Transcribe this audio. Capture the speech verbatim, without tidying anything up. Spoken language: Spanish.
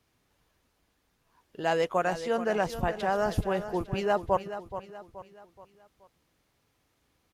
La decoración de las fachadas fue esculpida por